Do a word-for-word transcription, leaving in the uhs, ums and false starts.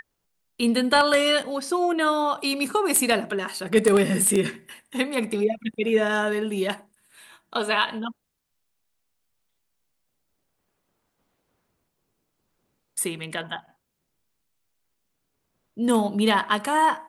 Intentar leer es uno, y mi hobby es ir a la playa, ¿qué te voy a decir? Es mi actividad preferida del día. O sea, no. Sí, me encanta. No, mira, acá